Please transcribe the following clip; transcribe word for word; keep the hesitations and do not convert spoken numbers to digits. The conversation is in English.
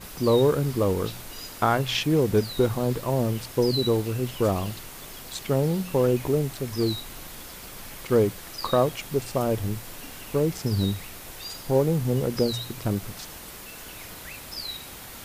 lower and lower, eyes shielded behind arms folded over his brow, straining for a glimpse of Ruth. Drake crouched beside him, bracing him, supporting him against the tempest.